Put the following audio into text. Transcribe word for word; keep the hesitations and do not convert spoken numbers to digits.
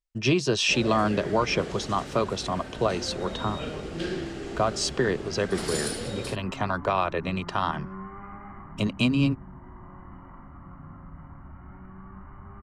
Jesus, she learned that worship was not focused on a place or time. God's Spirit was everywhere, and you could encounter God at any time. In any